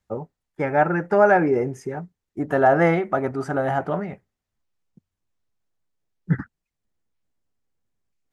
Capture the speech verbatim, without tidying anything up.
que agarre toda la evidencia y te la dé para que tú se la des a tu amiga.